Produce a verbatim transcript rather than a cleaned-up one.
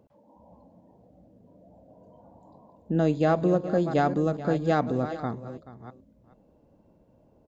Но яблоко, яблоко, яблоко.